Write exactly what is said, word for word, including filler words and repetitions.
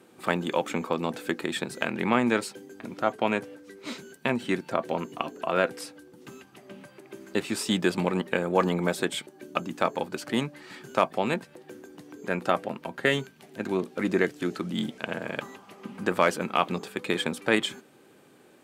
find the option called notifications and reminders and tap on it, and here tap on app alerts. If you see this morning, uh, warning message at the top of the screen, tap on it, then tap on OK. It will redirect you to the uh, device and app notifications page.